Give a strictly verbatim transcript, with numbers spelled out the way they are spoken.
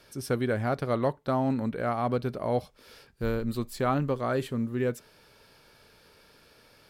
Es ist ja wieder härterer Lockdown und er arbeitet auch äh, im sozialen Bereich und will jetzt